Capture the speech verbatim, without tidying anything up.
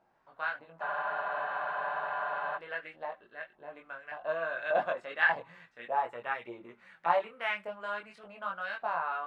กว้างที่ตาลิ้นแล้วลิ้นแล้วแล้วแล้วลิ้นมั้งนะเออเออใช้ได้ใช้ได้ใช้ได้ดีดีไปลิ้นแดงจังเลยนี่ช่วงนี้นอนน้อยหรือเปล่า